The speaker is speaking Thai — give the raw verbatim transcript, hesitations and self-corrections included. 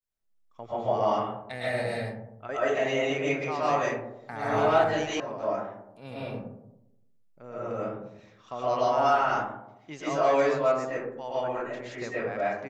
ของผมเหรอเออเอ้ยอันนี้อันนี้เพลงเพลงชอบเลยเพราะว่าจะตีสองตัวอืมเออเขาร้องว่า he's always one step forward and three step back